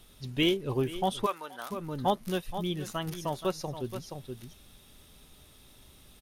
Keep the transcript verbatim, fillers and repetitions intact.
B rue François Monin, trente-neuf mille cinq cent soixante-dix.